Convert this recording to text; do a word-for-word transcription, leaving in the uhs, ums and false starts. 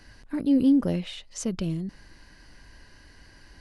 "Aren't you English?" said Dan.